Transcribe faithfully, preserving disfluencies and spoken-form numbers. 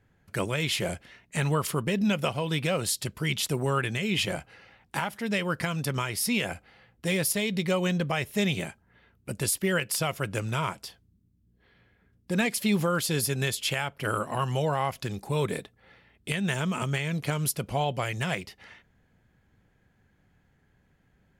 Galatia, and were forbidden of the Holy Ghost to preach the word in Asia, after they were come to Mysia, they essayed to go into Bithynia, but the Spirit suffered them not. The next few verses in this chapter are more often quoted. In them, a man comes to Paul by night